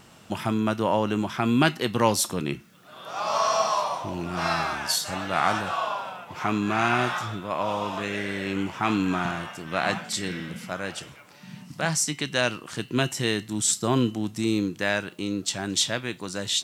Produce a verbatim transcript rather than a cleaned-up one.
محمد و آل محمد ابراز کنیم. صلی علی محمد و آل محمد و عجل فرجهم. بحثی که در خدمت دوستان بودیم در این چند شب گذشته